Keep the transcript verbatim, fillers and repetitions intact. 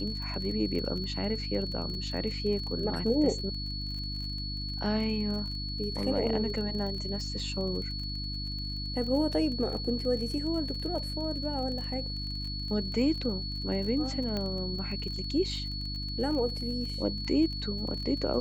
فحبيبي بيبقى مش عارف يرضع، مش عارف ياكل مع مخنوق التسنين. أيوه، والله أنا بيتخنقوا. كمان عندي نفس الشعور. طب هو طيب ما كنت وديتيه هو لدكتور أطفال بقى ولا حاجة؟ وديته، ما يا اه بنتي أنا ما حكيتلكيش. لا ما قلتليش. وديته وديته